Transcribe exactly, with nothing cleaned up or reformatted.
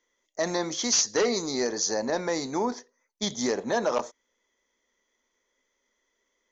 anamek-is d ayen yerzan amaynut i d-yernan ɣef